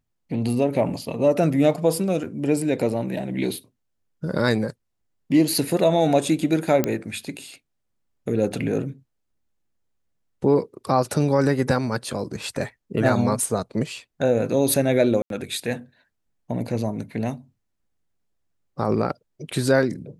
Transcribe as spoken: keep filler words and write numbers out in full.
Yıldızlar kalması lazım. Zaten Dünya Kupası'nda Brezilya kazandı yani, biliyorsun. Aynen. bir sıfır, ama o maçı iki bir kaybetmiştik. Öyle hatırlıyorum. Bu altın gole giden maç oldu işte. İlhan Aha. Mansız atmış. Evet, o Senegal'le oynadık işte. Onu kazandık filan. Valla güzel